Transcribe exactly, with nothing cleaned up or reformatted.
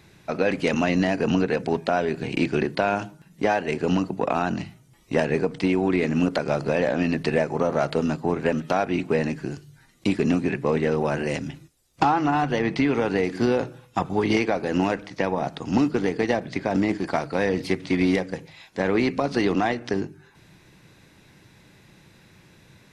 अगर क्या मैंने का मंग रे पोता भी कहीं इकड़ता यार रे का मंग को आने यार रे का पति उड़ी ने मंग तका गया मैंने तेरे को रातों में को रेम ताबी को ने को इकन्यों की रिपोर्ट जाए वाले में आना रे पति उड़ा रे को अपो ये का के नोट तिता बातो मंग रे का जा पति का में का का जेप टीवी या के pero ये पास यूनाइट